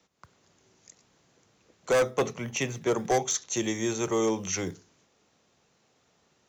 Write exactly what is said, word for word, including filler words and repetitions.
как подключить sberbox к телевизору эл джи